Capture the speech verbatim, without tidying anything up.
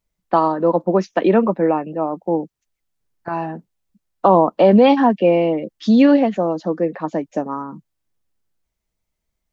나 너가 보고 싶다 이런 거 별로 안 좋아하고 아, 어 애매하게 비유해서 적은 가사 있잖아.